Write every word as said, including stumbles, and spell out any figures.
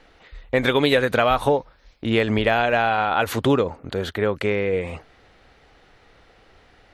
entre comillas, de trabajo y el mirar a, al futuro. Entonces creo que